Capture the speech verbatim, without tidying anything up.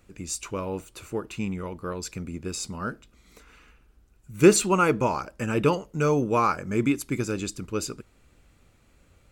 these twelve to fourteen year old girls can be this smart. This one I bought, and I don't know why. Maybe it's because I just implicitly